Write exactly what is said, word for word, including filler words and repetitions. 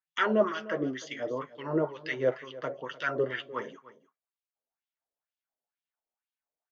Ana mata al investigador con una botella rota cortándole el cuello.